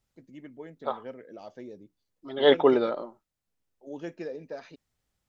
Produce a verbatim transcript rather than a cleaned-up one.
ممكن تجيب البوينت من صح غير العافيه دي. من غير وغير كل كده ده اه وغير كده انت